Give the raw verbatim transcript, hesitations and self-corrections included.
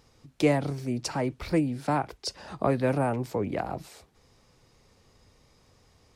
Gerddi tai preifat oedd y rhan fwyaf.